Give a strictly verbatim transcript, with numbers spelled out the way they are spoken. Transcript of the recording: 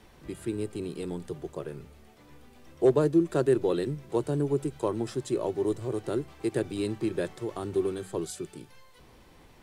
ব্রিফিংয়ে তিনি এ মন্তব্য করেন। ওবায়দুল কাদের বলেন, গতানুগতিক কর্মসূচি অবরোধ হরতাল এটা বিএনপির ব্যর্থ আন্দোলনের ফলশ্রুতি।